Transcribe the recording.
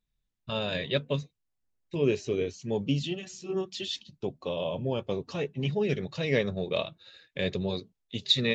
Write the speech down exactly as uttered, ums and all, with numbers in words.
はい。やっぱ、そうです、そうです。もうビジネスの知識とか、もうやっぱ海日本よりも海外の方が、えっと、もう1